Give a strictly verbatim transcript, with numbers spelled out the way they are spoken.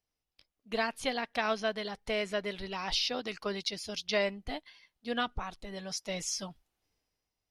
Grazie alla causa dell'attesa del rilascio del codice sorgente di una parte dello stesso.